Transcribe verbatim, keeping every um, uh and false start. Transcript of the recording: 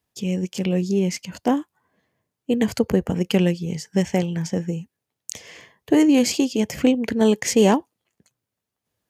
και δικαιολογίες και αυτά, είναι αυτό που είπα, δικαιολογίες, δεν θέλει να σε δει. Το ίδιο ισχύει και για τη φίλη μου την Αλεξία,